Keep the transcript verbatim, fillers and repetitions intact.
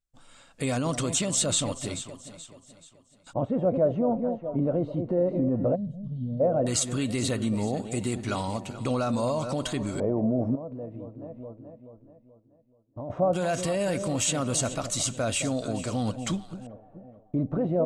et à l'entretien de sa santé. En ces occasions, il récitait une brève prière à l'esprit des animaux et des plantes dont la mort contribuait au mouvement de la vie. L'enfant de la terre est conscient de sa participation au grand tout. Il préserve